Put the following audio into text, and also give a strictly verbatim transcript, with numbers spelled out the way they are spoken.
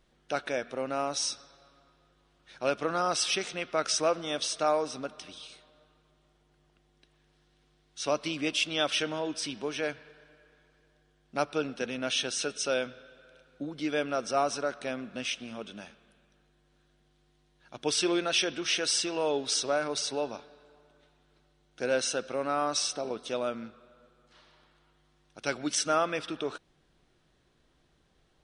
také pro nás, ale pro nás všechny pak slavně vstal z mrtvých. Svatý, věčný a všemohoucí Bože, naplň tedy naše srdce údivem nad zázrakem dnešního dne. A posiluj naše duše silou svého slova, které se pro nás stalo tělem. A tak buď s námi v tuto chvíli.